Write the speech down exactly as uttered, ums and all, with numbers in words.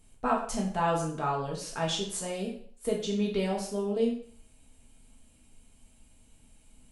About ten thousand dollars, I should say, said Jimmie Dale slowly.